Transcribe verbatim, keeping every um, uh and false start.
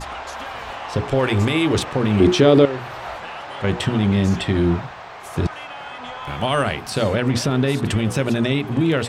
supporting me. We're supporting each other by tuning in to this. All right, so every Sunday between seven and eight, we are